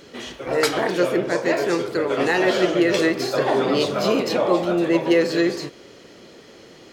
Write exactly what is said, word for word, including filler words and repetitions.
bardzo sympatyczną, którą należy wierzyć, szczególnie dzieci powinny wierzyć.